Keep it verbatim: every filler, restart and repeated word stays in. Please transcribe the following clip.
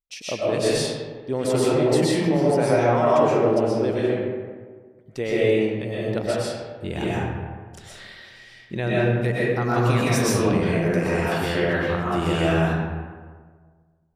of this. The only so the two clones that had knowledge of what's living day and dusk. Yeah. yeah. You know, yeah, the, the, I'm looking at this little layer that they have here on the, uh,